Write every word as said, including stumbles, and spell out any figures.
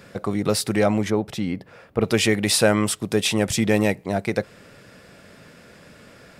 takovýhle studia můžou přijít, protože když sem skutečně přijde nějaký tak